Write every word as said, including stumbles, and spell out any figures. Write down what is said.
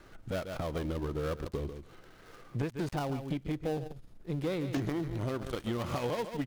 That's how they number their episodes. This is how we keep people engaged. Mm-hmm. one hundred percent. You know how else we